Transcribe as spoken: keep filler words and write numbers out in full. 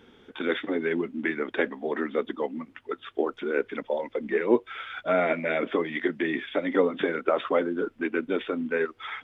Traditionally, they wouldn't be the type of voters that the government would support uh, Fianna Fáil and Fine Gael. And uh, so you could be cynical and say that that's why they did, they did this, and they'll